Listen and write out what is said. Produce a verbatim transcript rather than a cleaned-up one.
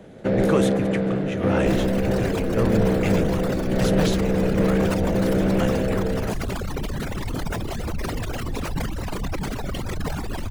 Because if you close your eyes, there will be no anyone, especially when you are at home on the airport.